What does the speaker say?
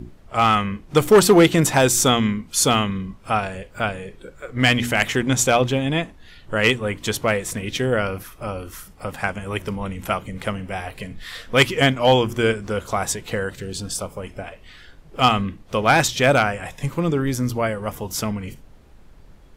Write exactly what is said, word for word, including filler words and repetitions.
Um, The Force Awakens has some some uh, uh, manufactured nostalgia in it, right? Like just by its nature of of of having like the Millennium Falcon coming back and like and all of the the classic characters and stuff like that. Um, The Last Jedi, I think one of the reasons why it ruffled so many